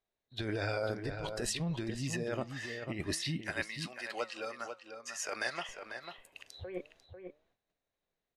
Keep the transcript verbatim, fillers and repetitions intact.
de la de déportation la de l'Isère et aussi à la Maison des droits de l'homme. C'est ça même, ça même. Oui, oui.